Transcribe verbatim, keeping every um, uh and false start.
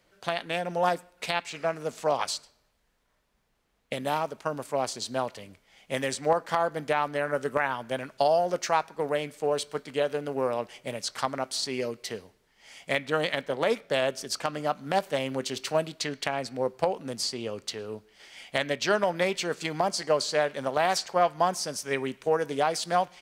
plant and animal life captured under the frost. And now the permafrost is melting. And there's more carbon down there under the ground than in all the tropical rainforests put together in the world, and it's coming up C O two. And during, at the lake beds, it's coming up methane, which is twenty-two times more potent than C O two. And the journal Nature a few months ago said in the last twelve months since they reported the ice melt,